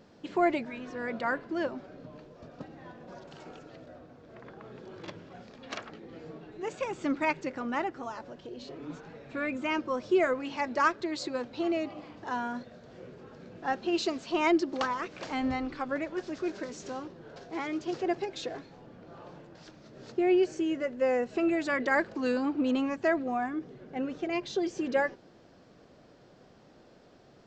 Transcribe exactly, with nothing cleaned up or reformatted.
Four degrees or a dark blue. This has some practical medical applications. For example, here we have doctors who have painted uh, a patient's hand black and then covered it with liquid crystal and taken a picture. Here you see that the fingers are dark blue, meaning that they're warm, and we can actually see dark